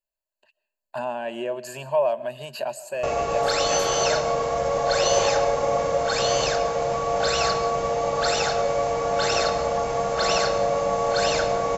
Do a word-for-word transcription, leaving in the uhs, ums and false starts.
Ah, e é o desenrolar. Mas, gente, a série...